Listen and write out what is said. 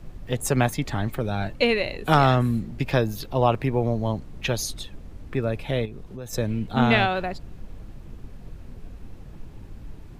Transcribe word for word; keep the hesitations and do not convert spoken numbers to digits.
it's a messy time for that. It is. Um, yes. Because a lot of people won't, won't just be like, hey, listen. Uh, no, that's...